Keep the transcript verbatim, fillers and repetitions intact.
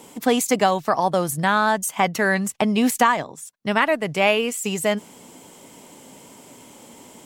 place to go for all those nods, head turns, and new styles. No matter the day, season,